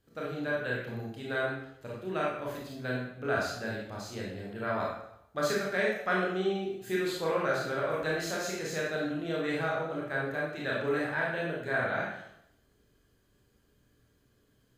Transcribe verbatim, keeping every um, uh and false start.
terhindar dari kemungkinan tertular covid sembilan belas dari pasien yang dirawat. Masih terkait pandemi virus corona, saudara, Organisasi Kesehatan Dunia W H O menekankan tidak boleh ada negara